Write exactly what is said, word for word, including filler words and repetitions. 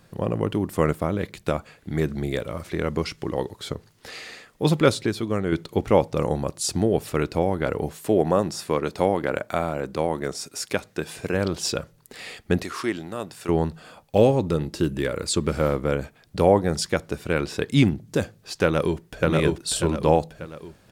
Och han har varit ordförande för Alecta med mera, flera börsbolag också. Och så plötsligt så går han ut och pratar om att småföretagare och fåmansföretagare är dagens skattefrälse. Men till skillnad från adeln tidigare så behöver dagens skattefrälse inte ställa upp ställa med upp, soldat. Ställa upp, ställa upp.